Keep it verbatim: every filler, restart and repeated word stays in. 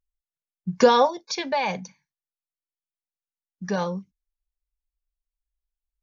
Go to bed. Go